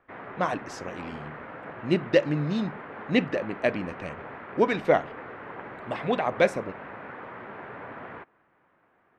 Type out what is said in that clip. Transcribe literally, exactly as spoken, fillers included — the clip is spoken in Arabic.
مع الإسرائيليين. نبدأ من مين؟ نبدأ من أبي نتان. وبالفعل محمود عباس أبو